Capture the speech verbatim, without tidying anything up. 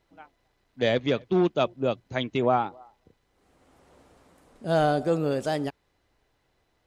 để việc tu tập được thành tựu ạ. À, có người ta nhắc